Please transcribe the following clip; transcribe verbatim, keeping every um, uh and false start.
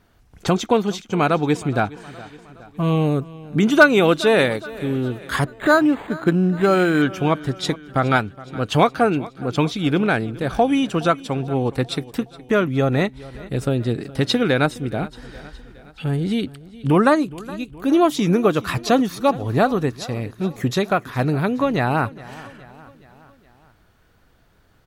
정치권 소식 좀 알아보겠습니다. 어, 민주당이 어제 그 가짜뉴스 근절 종합 대책 방안, 뭐 정확한 뭐 정식 이름은 아닌데 허위 조작 정보 대책 특별위원회에서 이제 대책을 내놨습니다. 어, 이 논란이 이게 끊임없이 있는 거죠. 가짜뉴스가 뭐냐 도대체? 그 규제가 가능한 거냐?